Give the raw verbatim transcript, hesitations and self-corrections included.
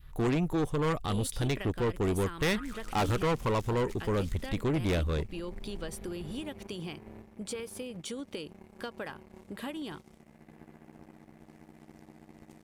কোৰিং কৌশলৰ আনুষ্ঠানিক ৰূপৰ পৰিৱৰ্তে আঘাতৰ ফলাফলৰ ওপৰত ভিত্তি কৰি দিয়া হয় उपयोग की वस्तुएं ही रखती हैं जैसे जूते कपड़ा घड़ियां